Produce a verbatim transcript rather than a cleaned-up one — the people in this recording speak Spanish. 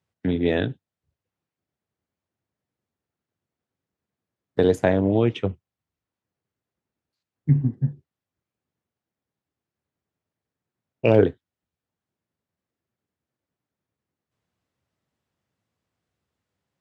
Muy bien. Se le sabe mucho. Órale.